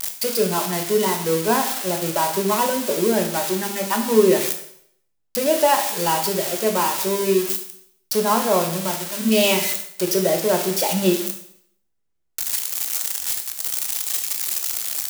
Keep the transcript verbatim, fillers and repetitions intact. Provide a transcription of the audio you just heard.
Cái trường hợp này tôi làm được á là vì bà tôi quá lớn tuổi rồi, bà tôi năm nay tám mươi rồi. Thứ nhất á là tôi để cho bà tôi, tôi nói rồi nhưng mà tôi không nghe, thì tôi để cho bà tôi trải nghiệm.